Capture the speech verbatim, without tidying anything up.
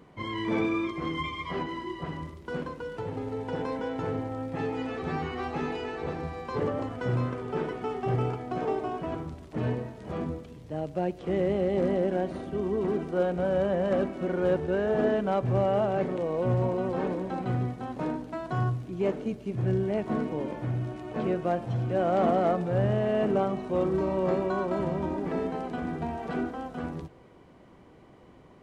Τα μπακέρα σου δεν έπρεπε να πάρω, γιατί τη βλέπω και βαθιά μελαγχολώ.